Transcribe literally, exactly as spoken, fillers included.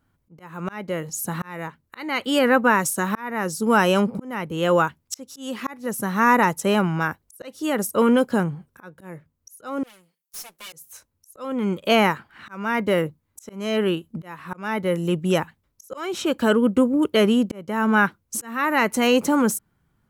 da Hamadar Sahara. Ana iya raba Sahara zuwa yankuna da yawa, ciki har da Sahara ta Yamma, tsakiyar tsaunukan Agar, tsaunin Chebes, tsaunin Air, hamadar Tenere da hamadar Libya. Tsawon shekaru dubu ɗari da dama, Sahara ta yi ta musamman